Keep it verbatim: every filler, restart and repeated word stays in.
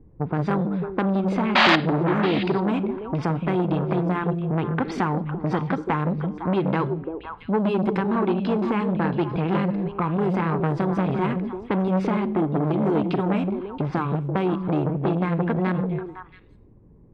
Và rông tầm nhìn xa từ bốn đến mười ki lô mét, gió Tây đến Tây Nam mạnh cấp sáu, giật cấp tám, biển động. Vùng biển từ Cà Mau đến Kiên Giang và Vịnh Thái Lan có mưa rào và dông rải rác, tầm nhìn xa từ bốn đến mười ki lô mét, gió Tây đến Tây Nam cấp năm.